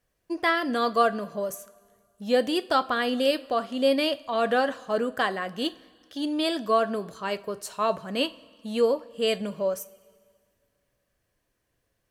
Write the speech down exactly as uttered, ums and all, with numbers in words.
चिन्ता नगर्नुहोस्, यदि तपाईँले पहिले नै अर्डरहरूका लागि किनमेल गर्नुभएको छ भने यो हेर्नुहोस्।